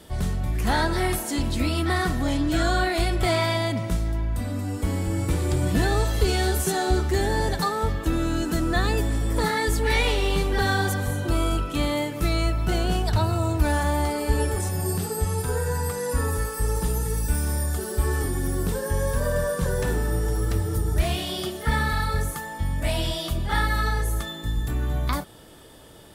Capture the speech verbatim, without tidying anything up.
Colors to dream of when you're in bed. You'll feel so good all through the night, 'cause rainbows make everything alright. Rainbows, rainbows.